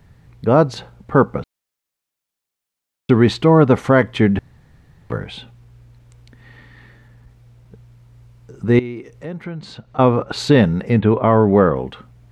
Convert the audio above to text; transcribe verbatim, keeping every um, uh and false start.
God's purpose to restore the fractured universe. The entrance of sin into our world